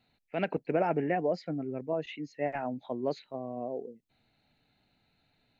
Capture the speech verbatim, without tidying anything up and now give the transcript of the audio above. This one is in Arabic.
فانا كنت بلعب اللعبه اصلا ال اربعة وعشرين ساعه ومخلصها و...